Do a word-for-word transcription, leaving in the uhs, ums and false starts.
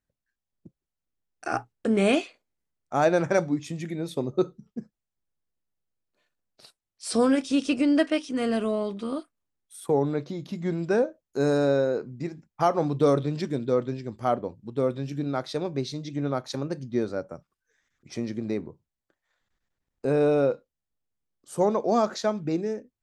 A- ne? Aynen aynen, bu üçüncü günün sonu. Sonraki iki günde peki neler oldu? Sonraki iki günde e, bir pardon, bu dördüncü gün dördüncü gün pardon. Bu dördüncü günün akşamı, beşinci günün akşamında gidiyor zaten. Üçüncü gün değil bu. E, Sonra o akşam beni